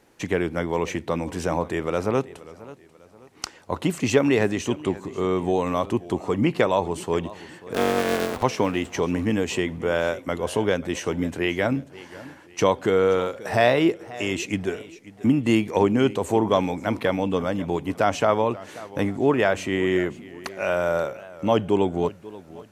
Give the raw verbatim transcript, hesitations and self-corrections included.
sikerült megvalósítanunk tizenhat évvel ezelőtt. A kifli zsemléhez is tudtuk volna, tudtuk, hogy mi kell ahhoz, hogy hasonlítson, mint minőségbe, meg a szolgálat is, hogy mint régen, csak hely és idő. Mindig, ahogy nőtt a forgalmunk, nem kell mondanom ennyi bolt nyitásával, nekünk óriási nagy dolog volt